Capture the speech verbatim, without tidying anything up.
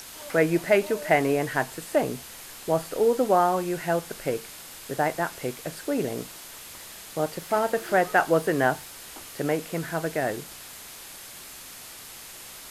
where you paid your penny and had to sing, whilst all the while you held the pig, without that pig a-squealing. Well, to Father Fred that was enough to make him have a go.